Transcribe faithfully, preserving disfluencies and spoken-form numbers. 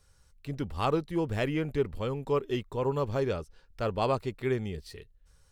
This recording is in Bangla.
কিন্তু ভারতীয় ভ্যারিয়েন্টের ভয়ঙ্কর এই করোনা ভাইরাস তার বাবাকে কেড়ে নিয়েছে